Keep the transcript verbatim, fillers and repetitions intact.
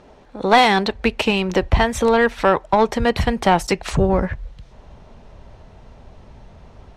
Land became the penciler for Ultimate Fantastic Four.